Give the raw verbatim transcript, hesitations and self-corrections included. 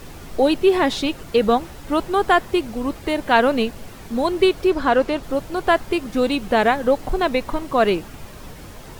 ঐতিহাসিক এবং প্রত্নতাত্ত্বিক গুরুত্বের কারণে মন্দিরটি ভারতের প্রত্নতাত্ত্বিক জরিপ দ্বারা রক্ষণাবেক্ষণ করে।